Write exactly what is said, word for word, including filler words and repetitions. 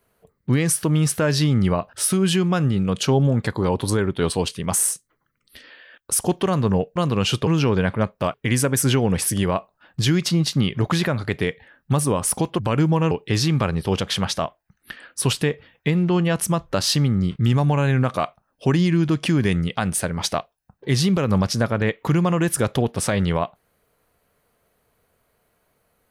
ウェストミンスター寺院には数十万人の弔問客が訪れると予想しています。スコットランドのランドの首都城で亡くなったエリザベス女王の棺はじゅういちにちにろくじかんかけて、まずはスコットバルモラロエジンバラに到着しました。そして沿道に集まった市民に見守られる中、ホリールード宮殿に安置されました。エジンバラの街中で車の列が通った際には、